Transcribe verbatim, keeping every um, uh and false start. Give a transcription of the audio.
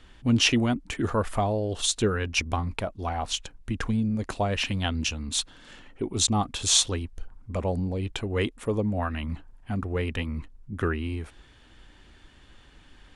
When she went to her foul steerage bunk at last, between the clashing engines, it was not to sleep, but only to wait for the morning, and waiting grieve.